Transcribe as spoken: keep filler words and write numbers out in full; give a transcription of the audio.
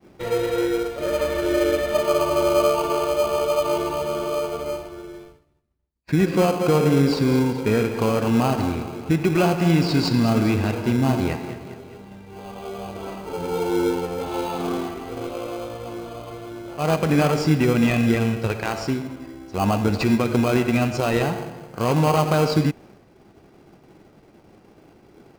Vivat God Yesus Percor Maria, hiduplah hati Yesus melalui hati Maria. Para pendengar Sidonian yang terkasih, selamat berjumpa kembali dengan saya, Romo Rafael Sudi.